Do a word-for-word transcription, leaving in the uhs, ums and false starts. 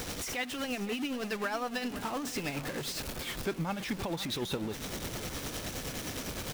scheduling a meeting with the relevant policymakers. But monetary policy is also